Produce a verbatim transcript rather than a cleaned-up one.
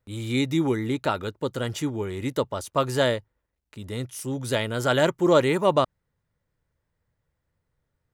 ही येदी व्हडली कागदपत्रांची वळेरी तपासपाक जाय. कितेंय चूक जायना जाल्यार पुरो रे बाबा.